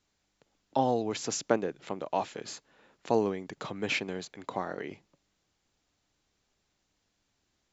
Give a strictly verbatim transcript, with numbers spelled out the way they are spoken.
All were suspended from the office following the Commissioner's inquiry.